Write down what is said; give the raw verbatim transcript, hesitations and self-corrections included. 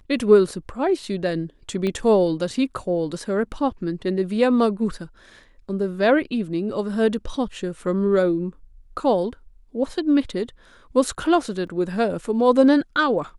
It will surprise you, then, to be told that he called at her apartment in the Via Margutta on the very evening of her departure from Rome. Called, was admitted, was closeted with her for more than an hour.